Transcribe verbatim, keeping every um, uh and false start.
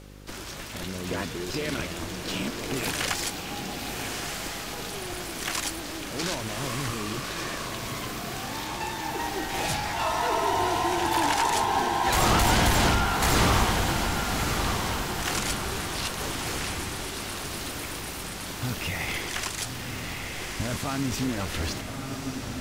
God damn it, I can't hit it. Hold on now, let me hear you. Okay. Gotta find me some mail first.